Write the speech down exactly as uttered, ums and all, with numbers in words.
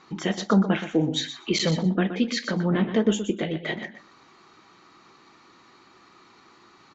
utilitzats com perfums i són compartits com un acte d'hospitalitat.